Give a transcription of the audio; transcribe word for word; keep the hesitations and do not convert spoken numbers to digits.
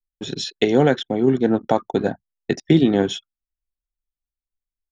ei oleks ma julgenud pakkuda, et Vilnius